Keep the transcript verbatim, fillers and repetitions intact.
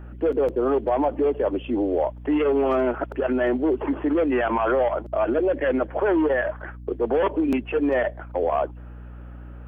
တော်တော်ကျွန်တော်တို့ဘာမှပြောချင်မရှိဘူးပေါ့တရားဝင်ပြန်နိုင်ဖို့စီစဉ်နေရမှာတော့လက်နက်ကနှစ်ဖွဲ့ရဲ့သဘောတူညီချက်နဲ့ဟို